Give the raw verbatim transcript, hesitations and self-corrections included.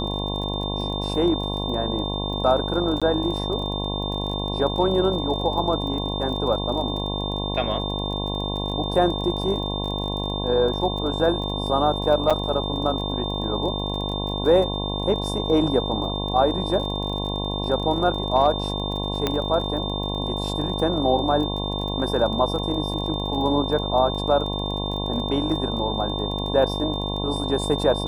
şey yani Darker'ın özelliği şu. Japonya'nın Yokohama diye bir kenti var, tamam mı? Tamam. Bu kentteki e, çok özel zanaatkarlar tarafından üretiliyor bu. Ve hepsi el yapımı. Ayrıca Japonlar bir ağaç şey yaparken, yetiştirirken normal mesela masa tenisi için kullanılacak ağaçlar hani bellidir normalde. Gidersin hızlıca seçersin,